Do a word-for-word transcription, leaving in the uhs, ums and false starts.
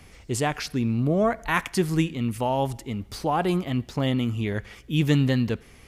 is actually more actively involved in plotting and planning here even than the